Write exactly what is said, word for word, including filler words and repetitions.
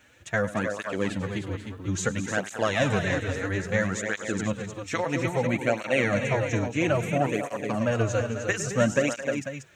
terrifying situation where people who certainly can't fly out of there because there is air restrictions. But shortly before we come on air, I talked to Gino Forte from Clonmel, who's a businessman based